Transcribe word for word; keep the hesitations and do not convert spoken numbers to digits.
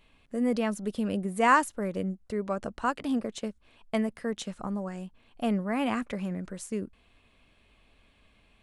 Then the damsel became exasperated and threw both a pocket handkerchief and the kerchief on the way, and ran after him in pursuit.